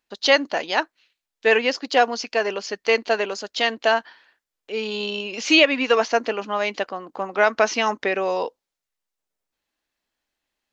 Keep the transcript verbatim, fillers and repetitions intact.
ochenta, ¿ya? Pero yo escuchaba música de los setenta, de los ochenta, y sí he vivido bastante los noventa con, con gran pasión, pero